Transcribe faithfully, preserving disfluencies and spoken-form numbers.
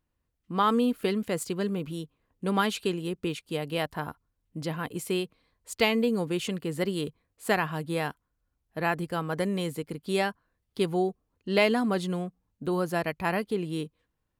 مامی film festival میں بھی نمائش کے لیے پیش کیا گیا تھا جہاں اسے اسٹینڈنگ اوویشن کے ذریعے سراہا گیا رادھیکا مدن نے ذکر کیا کہ وہ لیلی مجنوں دو ہزار اٹھارہ کے لیے